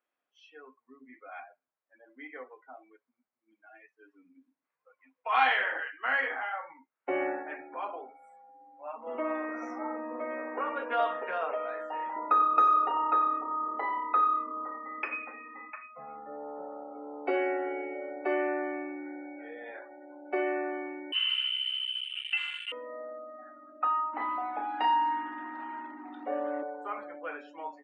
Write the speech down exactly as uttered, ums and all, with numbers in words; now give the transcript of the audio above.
chill, groovy vibe, and then Rigo will come with maniacism and fucking fire and mayhem and bubbles. Bubbles. Rub-a-dub-dub, I say. Yeah. So I'm just gonna play the schmaltzy